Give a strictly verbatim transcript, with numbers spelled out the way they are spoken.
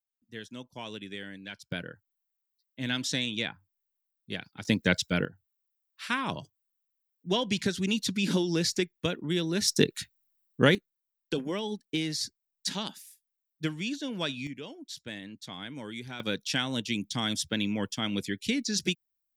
there's no quality there, and that's better. And I'm saying, yeah, yeah, I think that's better. How? Well, because we need to be holistic but realistic, right? The world is tough. The reason why you don't spend time or you have a challenging time spending more time with your kids is because